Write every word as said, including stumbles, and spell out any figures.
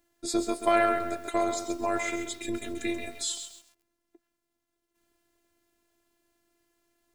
This is the firing that caused the Martians inconvenience.